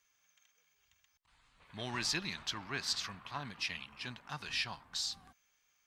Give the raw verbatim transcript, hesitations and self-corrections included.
more resilient to risks from climate change and other shocks.